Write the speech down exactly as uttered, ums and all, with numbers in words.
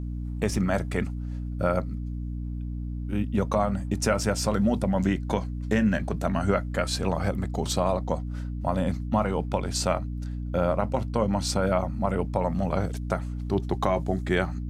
esimerkin, joka on, itse asiassa oli muutama viikko ennen kuin tämä hyökkäys silloin helmikuussa alkoi. Mä olin Mariupolissa raportoimassa ja Mariupol on mulle erittäin tuttu kaupunki ja